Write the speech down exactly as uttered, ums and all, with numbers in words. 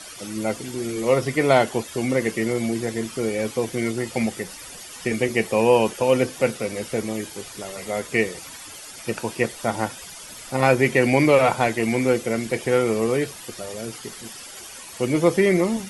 La, ahora sí que la costumbre que tiene mucha gente de Estados Unidos es que como que sienten que todo todo les pertenece, ¿no? Y pues la verdad que, que pues que, ajá. Así que el mundo, ajá, que el mundo literalmente gira alrededor de ellos, pues la verdad es que pues, pues no es así, ¿no?